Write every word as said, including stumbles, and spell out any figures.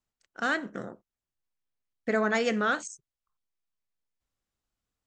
Ah, no. ¿Pero con alguien más?